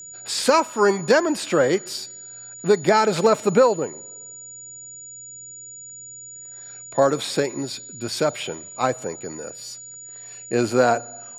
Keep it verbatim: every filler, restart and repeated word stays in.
Suffering demonstrates that God has left the building. Part of Satan's deception, I think, in this, is that